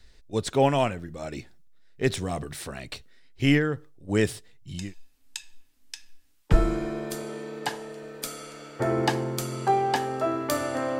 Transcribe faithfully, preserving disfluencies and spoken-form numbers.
What's going on, everybody? It's Robert Frank here with you.